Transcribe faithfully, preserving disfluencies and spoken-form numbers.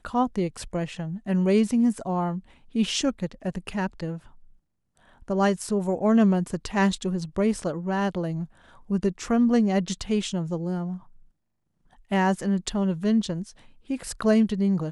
caught the expression, and raising his arm, he shook it at the captive. The light silver ornaments attached to his bracelet rattling with the trembling agitation of the limb. As, in a tone of vengeance, he exclaimed in English,